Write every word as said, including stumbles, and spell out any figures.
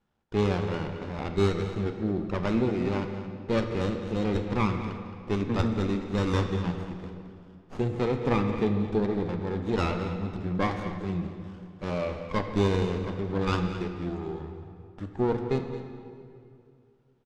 per avere sempre più cavalleria, perché c'era l'elettronica che gli paralizza l'ordine. Senza elettronica i motori dovrebbero girare molto più basso, quindi eh, coppie, coppie volanti più, più corte,